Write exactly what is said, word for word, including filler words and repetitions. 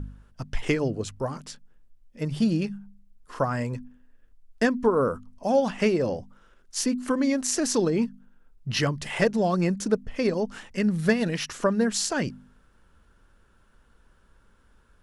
A pail was brought, and he, crying, "Emperor, all hail! Seek for me in Sicily," jumped headlong into the pail and vanished from their sight.